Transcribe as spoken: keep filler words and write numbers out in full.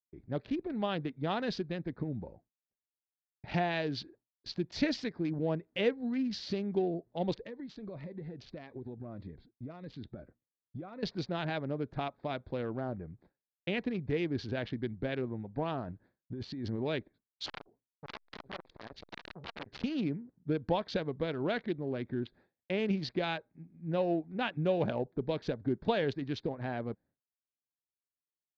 Now, keep in mind that Giannis Antetokounmpo has statistically won every single, almost every single head-to-head stat with LeBron James. Giannis is better. Giannis does not have another top five player around him. Anthony Davis has actually been better than LeBron this season with the Lakers. Team, the Bucks have a better record than the Lakers, and he's got no, not no help. The Bucks have good players. They just don't have a